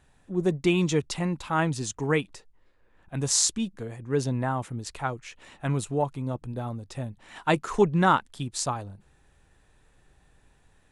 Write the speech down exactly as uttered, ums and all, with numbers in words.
with a danger ten times as great. And the speaker had risen now from his couch and was walking up and down the tent. I could not keep silent.